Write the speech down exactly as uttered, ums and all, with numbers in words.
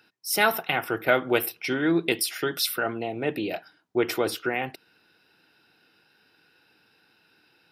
South Africa withdrew its troops from Namibia, which was granted